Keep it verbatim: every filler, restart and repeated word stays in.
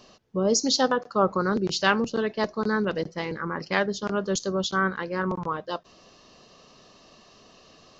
باعث می شود کارکنان بیشتر مشارکت کنند و بهترین عملکردشان را داشته باشند اگر ما مودب